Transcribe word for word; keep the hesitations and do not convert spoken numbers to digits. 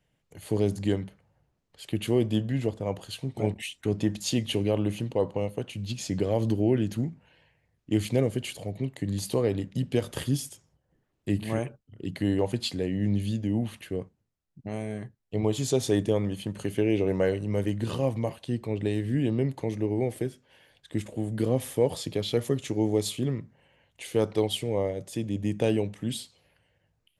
Forrest Gump. Parce que tu vois, au début, genre, t'as l'impression que quand Ouais. tu, quand t'es petit et que tu regardes le film pour la première fois, tu te dis que c'est grave drôle et tout. Et au final, en fait, tu te rends compte que l'histoire, elle est hyper triste et que, Ouais. et que, en fait, il a eu une vie de ouf, tu vois. Ouais. Et moi aussi, ça, ça a été un de mes films préférés. Genre, il m'a- il m'avait grave marqué quand je l'avais vu, et même quand je le revois, en fait, ce que je trouve grave fort, c'est qu'à chaque fois que tu revois ce film, tu fais attention à, tu sais, des détails en plus.